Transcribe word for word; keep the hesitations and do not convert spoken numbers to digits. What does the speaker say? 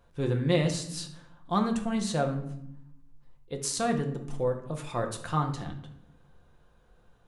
Through the mists, on the twenty-seventh, it sighted the port of Heart's Content.